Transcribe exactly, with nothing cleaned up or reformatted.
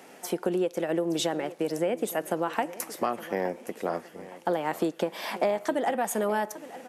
في كلية العلوم بجامعة بيرزيت. يسعد صباحك. صباح الخير، يعطيك العافية. الله يعافيك. قبل أربع سنوات